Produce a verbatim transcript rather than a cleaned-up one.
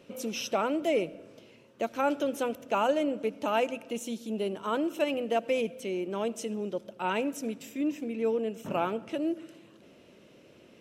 zustande. Der Kanton Sankt Gallen beteiligte sich in den Anfängen der B T neunzehnhunderteins mit fünf Millionen Franken.